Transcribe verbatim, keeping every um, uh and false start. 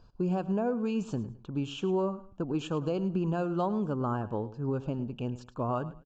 we have no reason to be sure that we shall then be no longer liable to offend against God,